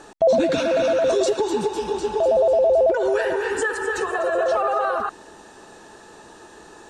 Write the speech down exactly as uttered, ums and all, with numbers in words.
Oh my god! Così, così! No way!